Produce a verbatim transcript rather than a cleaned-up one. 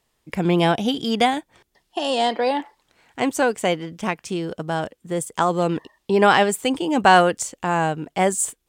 coming out. Hey, Ida. Hey, Andrea. I'm so excited to talk to you about this album. You know, I was thinking about um, as